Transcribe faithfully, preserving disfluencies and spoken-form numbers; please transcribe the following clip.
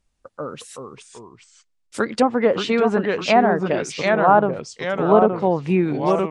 Earth. Earth. Earth. For, don't forget, For, she don't was forget, an she anarchist. Was an anarchist. A lot of anarchist. political views.